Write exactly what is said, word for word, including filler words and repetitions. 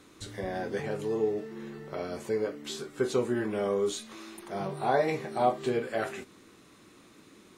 And they have a little uh, thing that fits over your nose. Um, I opted after